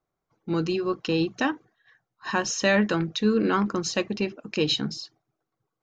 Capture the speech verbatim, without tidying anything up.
Modibo Keïta has served on two non-consecutive occasions.